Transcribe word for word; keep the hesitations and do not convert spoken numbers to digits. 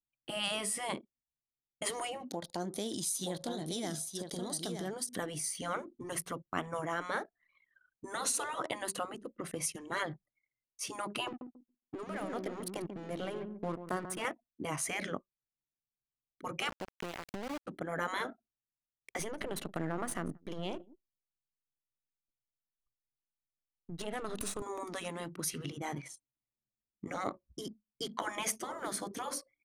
Es, eh, es muy importante y cierto en la Importante y vida. O sea, cierto en la tenemos que ampliar vida. nuestra visión, nuestro panorama, no solo en nuestro ámbito profesional, sino que, número uno, tenemos que entender la importancia de hacerlo. ¿Por qué? Porque haciendo nuestro panorama haciendo que nuestro panorama se amplíe llega a nosotros un mundo lleno de posibilidades, ¿no? Y y con esto nosotros